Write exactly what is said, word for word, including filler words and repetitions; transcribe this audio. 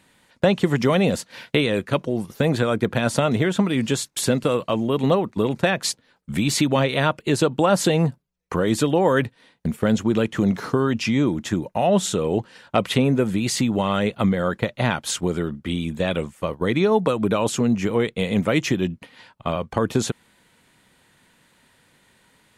Thank you for joining us. Hey, a couple of things I'd like to pass on. Here's somebody who just sent a, a little note, little text. V C Y app is a blessing. Praise the Lord. And friends, we'd like to encourage you to also obtain the V C Y America apps, whether it be that of uh, radio, but would also enjoy invite you to uh, participate.